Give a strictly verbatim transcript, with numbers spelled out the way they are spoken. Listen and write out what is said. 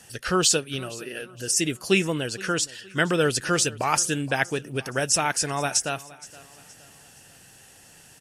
the curse of, you know, the city of Cleveland. There's a curse. Remember, there was a curse at Boston back with, with the Red Sox and all that stuff.